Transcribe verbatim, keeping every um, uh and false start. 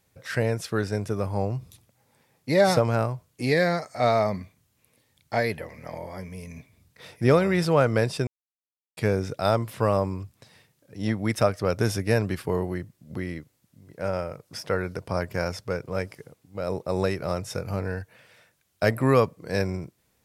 transfers into the home. Yeah. Somehow. Yeah. Um, I don't know. I mean, the only know. reason why I mentioned because I'm from you. We talked about this again before we we uh, started the podcast, but like a, a late onset hunter. I grew up in